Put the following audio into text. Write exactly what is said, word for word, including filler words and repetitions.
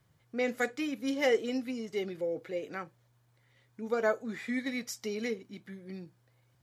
men fordi vi havde indviet dem i vores planer. Nu var der uhyggeligt stille i byen.